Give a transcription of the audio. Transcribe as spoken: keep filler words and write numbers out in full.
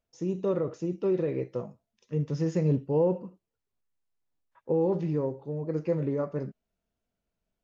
Rockcito, rockcito y reggaetón. Entonces en el pop, obvio, ¿cómo crees que me lo iba a perder?